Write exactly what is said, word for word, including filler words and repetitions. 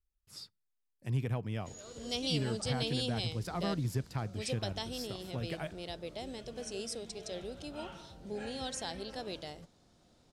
and he could help me out. नहीं, मुझे नहीं है. I've already zip tied the shit out of this stuff. Like, मेरा बेटा है, मैं तो बस यही सोच के चल रही हूँ कि वो भूमि और साहिल का बेटा है.